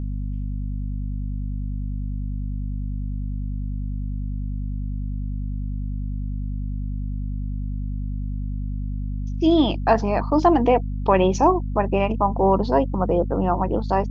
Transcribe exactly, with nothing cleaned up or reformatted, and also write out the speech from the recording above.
Sí, o sea, justamente por eso, porque era el concurso y como te digo que a mi mamá le gustaba